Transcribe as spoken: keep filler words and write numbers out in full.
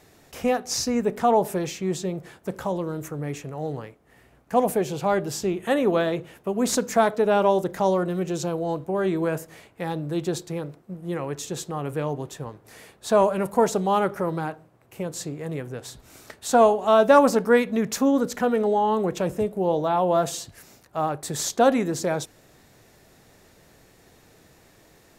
can't see the cuttlefish using the color information only. Cuttlefish is hard to see anyway, but we subtracted out all the color and images I won't bore you with, and they just can't, you know, it's just not available to them. So, and of course, a monochromat can't see any of this. So uh, that was a great new tool that's coming along, which I think will allow us uh, to study this aspect.